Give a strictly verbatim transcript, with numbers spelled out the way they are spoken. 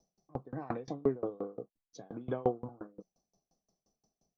học tiếng Hàn đấy xong bây giờ chả đi đâu, xong rồi